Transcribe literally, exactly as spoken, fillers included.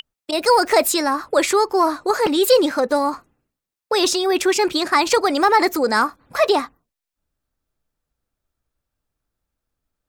别跟我客气了，我说过我很理解你河东，我也是因为出身贫寒受过你妈妈的阻挠，快点。